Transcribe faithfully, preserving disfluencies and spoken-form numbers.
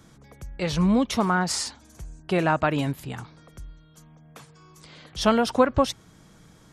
es mucho más que la apariencia. Son los cuerpos